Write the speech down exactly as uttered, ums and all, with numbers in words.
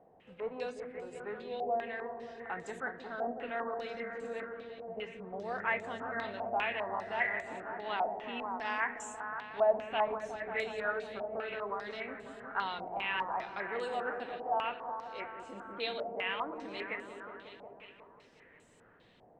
videos for those visual learners, um, different terms that are related to it. This more icon here on the side, I love that. You can pull out key facts, websites, videos for further learning. Um, and I, I really love this at the top. It can scale it down to make it